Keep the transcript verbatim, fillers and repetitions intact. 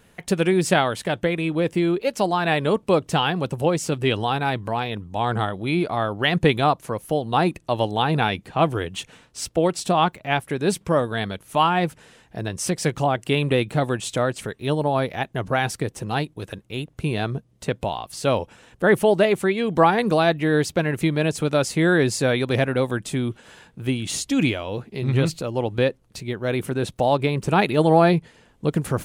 Back to the News Hour. Scott Beatty with you. It's Illini Notebook time with the voice of the Illini, Brian Barnhart. We are ramping up for a full night of Illini coverage. Sports talk after this program at five, and then six o'clock game day coverage starts for Illinois at Nebraska tonight with an eight p.m. tip-off. So, very full day for you, Brian. Glad you're spending a few minutes with us here as uh, you'll be headed over to the studio in mm-hmm. just a little bit to get ready for this ball game tonight. Illinois looking for